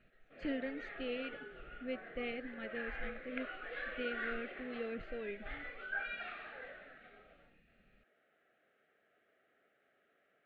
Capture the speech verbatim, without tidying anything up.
Children stayed with their mothers until they were two years old.